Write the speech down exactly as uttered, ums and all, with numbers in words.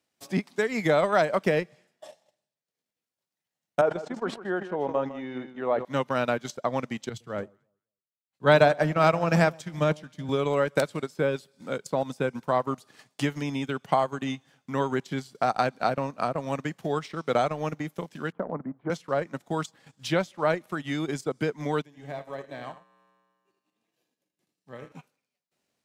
There you go. Right. Okay. Uh, the super spiritual among you, you're like, no, Brian, I just, I want to be just right. Right? I, you know, I don't want to have too much or too little, right? That's what it says, uh, Solomon said in Proverbs, give me neither poverty nor riches. I, I, I don't I don't want to be poor, sure, but I don't want to be filthy rich. I want to be just right. And of course, just right for you is a bit more than you have right now. Right?